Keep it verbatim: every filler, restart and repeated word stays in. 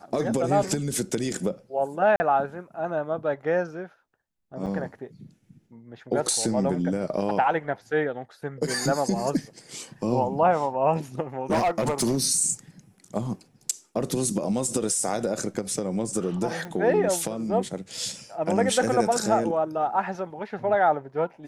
اكبر هيل تلني في التاريخ بقى والله العظيم. انا ما بجازف، انا ممكن اكتئب مش مجازف اقسم والله، ممكن بالله اه اتعالج نفسيا اقسم بالله ما بهزر اه والله ما بهزر. الموضوع لا اكبر ارتروس اه ارتروس بقى مصدر السعاده اخر كام سنه، مصدر الضحك حرفيا والفن بالظبط. مش عارف. انا انا الراجل مش ده كل قادر ما ازهق اتخيل. ولا احزن بخش اتفرج على فيديوهات